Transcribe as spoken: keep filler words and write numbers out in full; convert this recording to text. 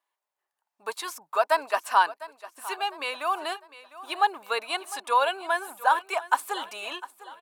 بہٕ چھُس گۄتن گژھان زِ مےٚ میلیوو نہٕ یمن ؤرین سٹورن منٛز زانٛہہ تہ اصل ڈیل۔